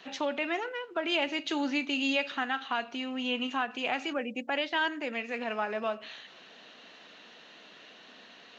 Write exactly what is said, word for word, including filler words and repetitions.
छोटे में ना मैं बड़ी ऐसे चूज़ी थी कि ये खाना खाती हूँ, ये नहीं खाती, ऐसी बड़ी थी, परेशान थे मेरे से घर वाले बहुत।